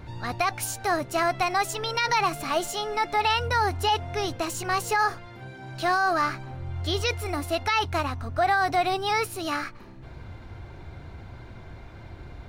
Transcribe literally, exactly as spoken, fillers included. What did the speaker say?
私とお茶を楽しみながら最新のトレンドをチェックいたしましょう。今日は技術の世界から心躍るニュースや